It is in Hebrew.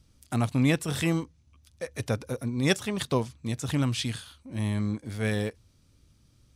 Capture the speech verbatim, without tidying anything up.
אנחנו נהיה צריכים, את, נהיה צריכים לכתוב, נהיה צריכים להמשיך, ו...